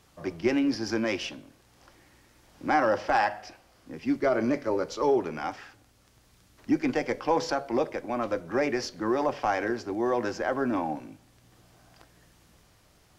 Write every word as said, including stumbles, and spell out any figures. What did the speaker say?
Beginnings as a nation. Matter of fact, if you've got a nickel that's old enough, you can take a close-up look at one of the greatest guerrilla fighters the world has ever known.